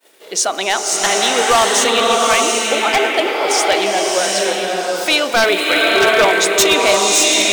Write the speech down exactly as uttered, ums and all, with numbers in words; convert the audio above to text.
is something else, and you would rather sing in Ukrainian or anything else that you know the words for, feel very free. We've got two hymns.